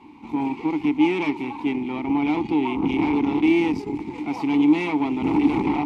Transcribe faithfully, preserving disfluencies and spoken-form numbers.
con Jorge Piedra, que es quien lo armó el auto, y, y Gaby Rodríguez hace un año y medio cuando nos dieron de baja